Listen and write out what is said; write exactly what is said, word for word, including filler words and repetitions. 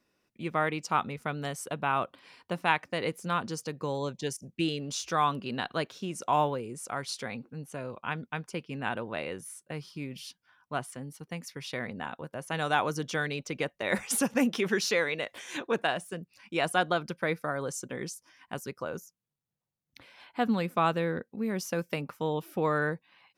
you've already taught me from this about the fact that it's not just a goal of just being strong enough. Like he's always our strength. And so I'm I'm taking that away as a huge lesson. So thanks for sharing that with us. I know that was a journey to get there. So thank you for sharing it with us. And yes, I'd love to pray for our listeners as we close. Heavenly Father, we are so thankful for